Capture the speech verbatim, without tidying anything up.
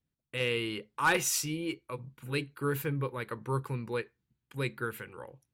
a I see a Blake Griffin, but like a Brooklyn Blake Blake Griffin role.